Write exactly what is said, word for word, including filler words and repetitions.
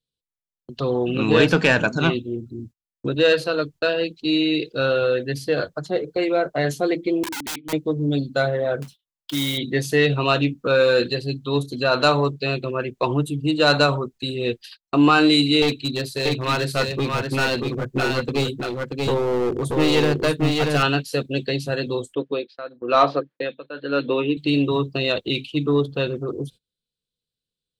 तो मुझे वही तो ऐसा, कह रहा था ना। जी जी जी, मुझे ऐसा लगता है कि अ, जैसे अच्छा, कई बार ऐसा लेकिन देखने को भी मिलता है यार, कि जैसे हमारी अ, जैसे दोस्त ज्यादा होते हैं तो हमारी पहुंच भी ज्यादा होती है। अब मान लीजिए कि जैसे कि हमारे साथ जैसे कोई हमारे घटना साथ या कोई दुर्घटना घटना या घट गई, दुर्घटना घट गई, तो उसमें ये रहता तो है कि उसमें हम ये रह अचानक से अपने कई सारे दोस्तों को एक साथ बुला सकते हैं। पता चला दो ही तीन दोस्त हैं या एक ही दोस्त है, तो फिर